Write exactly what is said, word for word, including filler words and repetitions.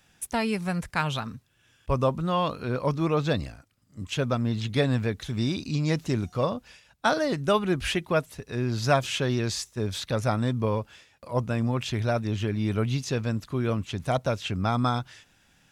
staje wędkarzem? Podobno od urodzenia. Trzeba mieć geny we krwi i nie tylko, ale dobry przykład zawsze jest wskazany, bo od najmłodszych lat, jeżeli rodzice wędkują, czy tata, czy mama,